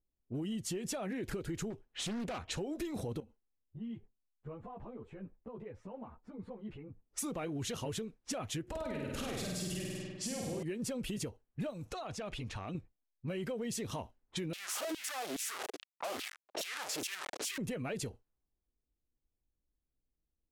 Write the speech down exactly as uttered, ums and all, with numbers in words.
五一节假日特推出十大酬宾活动：一、转发朋友圈，到店扫码赠送一瓶四百五十毫升、价值八元的泰山七天鲜活原浆啤酒，让大家品尝。每个微信号只能三加一次。二、节日期间进店买酒。